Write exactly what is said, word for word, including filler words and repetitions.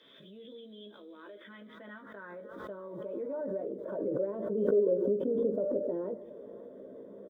usually mean a lot of time spent outside, so get your yard ready. Cut your grass weekly if you can keep up with that.